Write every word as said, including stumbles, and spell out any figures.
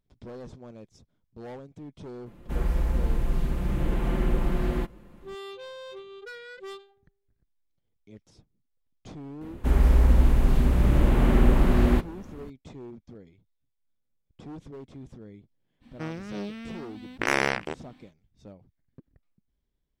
to play us when it's blowing through two. It's two, two, three, two, three. Two, three, two, three. Then on the second two, you suck in. So.